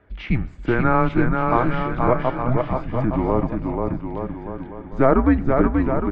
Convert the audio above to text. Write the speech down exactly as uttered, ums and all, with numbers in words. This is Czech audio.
čím scénářem až dva a půl tisíce dolarů. Zároveň, zároveň, zároveň